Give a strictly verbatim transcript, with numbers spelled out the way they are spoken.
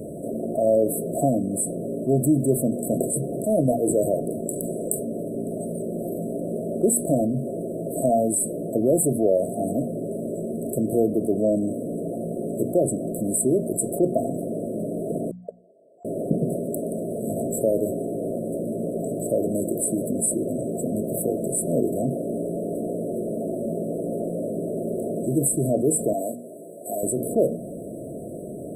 of pens will do different things. And that was a head. This pen has a reservoir on it compared to the one that doesn't. Can you see it? It's a clip-on. I'll try to, try to make it so you can see it. So make the focus. There we go. You can see how this guy has a clip.